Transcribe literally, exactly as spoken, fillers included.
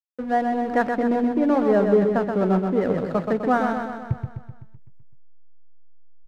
Byddai'n gallu mynd i nofio fydd sadwn o ffil, chos ei gwas.